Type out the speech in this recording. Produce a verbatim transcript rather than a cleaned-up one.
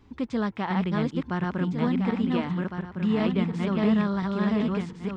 kecelakaan dengan para perempuan ketiga, dia dan saudara laki-laki